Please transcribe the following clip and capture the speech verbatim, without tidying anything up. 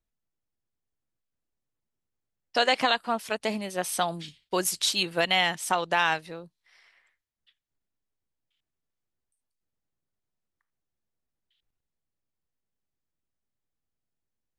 Toda aquela confraternização positiva, né? Saudável.